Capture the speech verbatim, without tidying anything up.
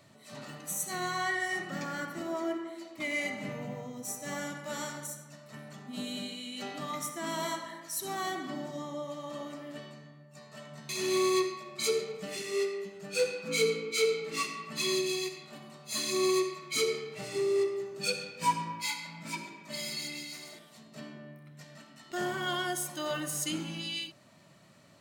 Salvador que nos da paz y nos da su amor. Pastor, sí.